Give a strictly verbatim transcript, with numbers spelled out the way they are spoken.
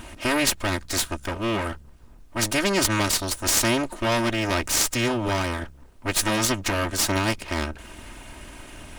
Harry's practice with the oar was giving his muscles the same quality like steel wire which those of Jarvis and Ike had.